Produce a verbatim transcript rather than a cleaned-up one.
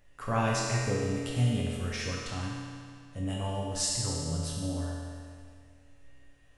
Cries echoed in the canyon for a short time, and then all was still once more.